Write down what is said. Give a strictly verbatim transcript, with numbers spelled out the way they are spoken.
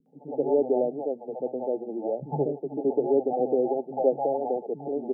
Une carrière de la nuit dans le matin dans le Gruyère. Une carrière de monter donc une boisson, donc plein de